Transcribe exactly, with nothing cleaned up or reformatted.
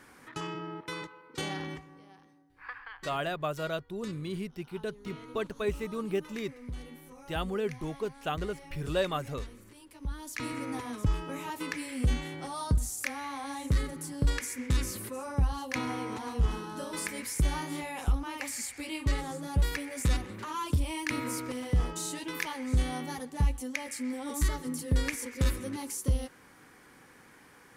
काळ्या बाजारातून मी ही तिकीटं तिप्पट पैसे देऊन घेतलीत, त्यामुळे डोकं चांगलंच फिरलंय माझं. To let you know it's something to recycle for the next step.